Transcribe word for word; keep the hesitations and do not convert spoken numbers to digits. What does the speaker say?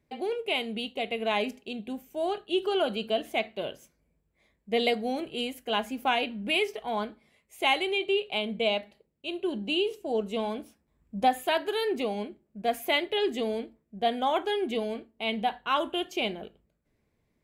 lagoon can be categorized into four ecological sectors. The lagoon is classified based on salinity and depth into these four zones: the southern zone, the central zone, the northern zone, and the outer channel.